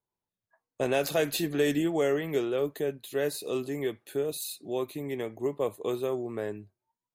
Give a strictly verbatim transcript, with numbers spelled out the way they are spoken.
An attractive lady wearing a lowcut dress holding a purse walking in a group of other women.